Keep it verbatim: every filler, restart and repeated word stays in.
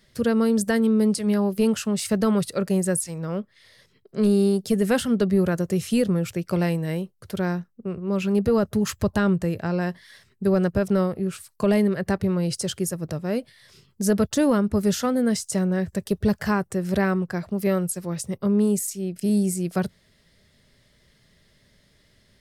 które moim zdaniem będzie miało większą świadomość organizacyjną. I kiedy weszłam do biura, do tej firmy już tej kolejnej, która może nie była tuż po tamtej, ale była na pewno już w kolejnym etapie mojej ścieżki zawodowej, zobaczyłam powieszone na ścianach takie plakaty w ramkach mówiące właśnie o misji, wizji, wartości.